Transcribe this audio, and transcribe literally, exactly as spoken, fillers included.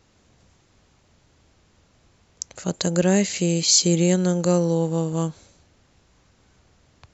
фотографии сиреноголового